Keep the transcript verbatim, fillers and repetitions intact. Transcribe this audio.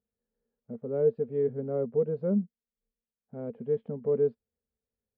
And for those of you who know Buddhism, uh, traditional Buddhists,